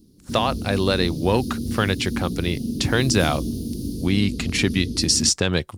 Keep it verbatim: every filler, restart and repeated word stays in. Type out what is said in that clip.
Thought I led a woke furniture company. Turns out we contribute to systemic